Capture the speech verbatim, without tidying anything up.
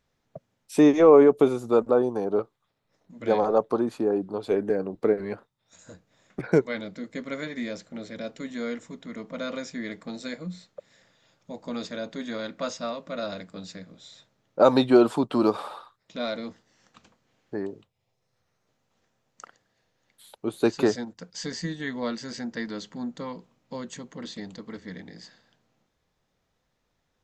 Sí, obvio, pues es darle dinero. Llama a Breve. la policía y no sé, le dan un premio. Bueno, ¿tú qué preferirías? ¿Conocer a tu yo del futuro para recibir consejos o conocer a tu yo del pasado para dar consejos? A mi yo del futuro. Claro, Sí. ¿Usted qué? sesenta, sí, sí, yo igual sesenta y dos punto ocho por ciento prefieren esa.